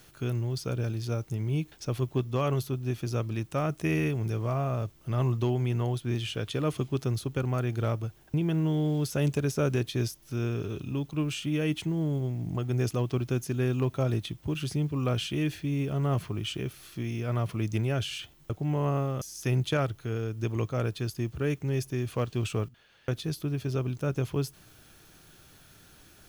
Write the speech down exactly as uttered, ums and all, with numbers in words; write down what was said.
că nu s-a realizat nimic. S-a făcut doar un studiu de fezabilitate undeva în anul două mii nouăsprezece și acela făcut în super mare grabă. Nimeni nu s-a interesat de acest lucru și aici nu mă gândesc la autoritățile locale, ci pur și simplu la șefii ANAF-ului, șefii ANAF-ului din Iași. Acum se încearcă deblocarea acestui proiect, nu este foarte ușor. Acest studiu de fezabilitate a fost